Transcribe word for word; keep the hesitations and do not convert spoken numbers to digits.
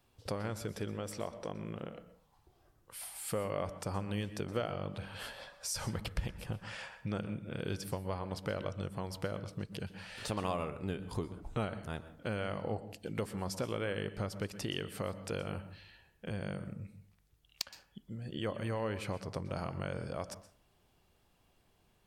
ta hänsyn till med Zlatan, för att han är ju inte värd så mycket pengar utifrån vad han har spelat nu, för han har spelat mycket. Som man har nu, sju. Nej. Nej. Och då får man ställa det i perspektiv, för att eh, jag, jag har ju tjatat om det här med att